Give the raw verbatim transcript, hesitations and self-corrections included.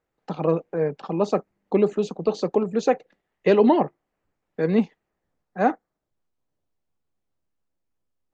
تخر- آه، تخلصك كل فلوسك وتخسر كل فلوسك، هي القمار. فاهمني؟ ها.